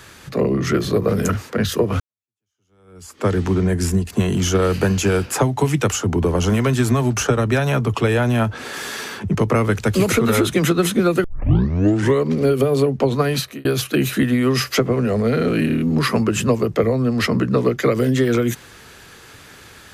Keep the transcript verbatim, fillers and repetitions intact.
To już jest zadanie państwowe. Stary budynek zniknie i że będzie całkowita przebudowa, że nie będzie znowu przerabiania, doklejania i poprawek takich, No przede które... wszystkim, przede wszystkim dlatego, że węzeł poznański jest w tej chwili już przepełniony i muszą być nowe perony, muszą być nowe krawędzie, jeżeli